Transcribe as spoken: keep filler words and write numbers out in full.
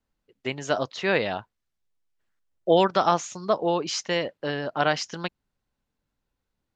denize atıyor ya. Orada aslında o işte e, araştırma